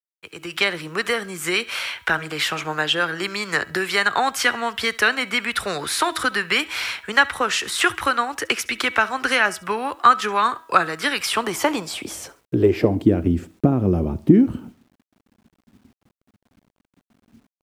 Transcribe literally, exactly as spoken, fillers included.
et des galeries modernisées. Parmi les changements majeurs, les mines deviennent entièrement piétonnes et débuteront au centre de baie. Une approche surprenante expliquée par Andreas Beau, adjoint à la direction des salines suisses. Les gens qui arrivent par la voiture